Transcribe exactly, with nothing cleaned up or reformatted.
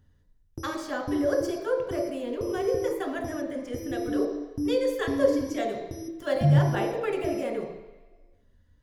ఆ షాపులో చెక్అవుట్ ప్రక్రియను మరింత సమర్థవంతం చేసినప్పుడు నేను సంతోషించాను, త్వరగా బయటపడగలిగాను.